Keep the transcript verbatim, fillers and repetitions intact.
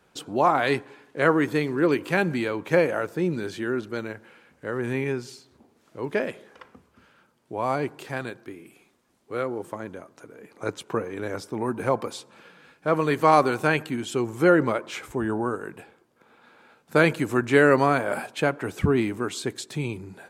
That's why everything really can be okay. Our theme this year has been everything is okay. Why can it be? Well, we'll find out today. Let's pray and ask the Lord to help us. Heavenly Father, thank you so very much for your word. Thank you for Jeremiah chapter three, verse sixteen.